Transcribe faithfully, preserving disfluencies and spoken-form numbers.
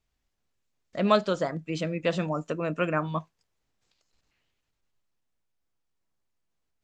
È molto semplice, mi piace molto come programma.